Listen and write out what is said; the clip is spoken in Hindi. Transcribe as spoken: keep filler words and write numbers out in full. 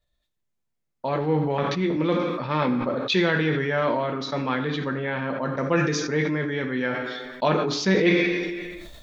और वो बहुत ही मतलब हाँ अच्छी गाड़ी है भैया, और उसका माइलेज बढ़िया है, और डबल डिस्क ब्रेक में भी है भैया। और उससे एक